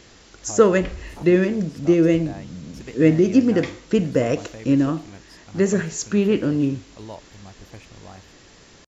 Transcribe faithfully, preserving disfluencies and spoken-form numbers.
So when they when they when when they give me the feedback, you know, there's a spirit on me.